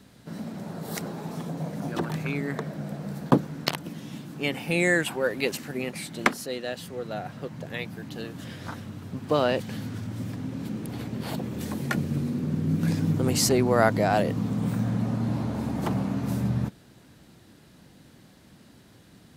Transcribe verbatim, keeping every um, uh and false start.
Go in here. In here's where it gets pretty interesting to see. That's where I hooked the anchor to. But let me see where I got it.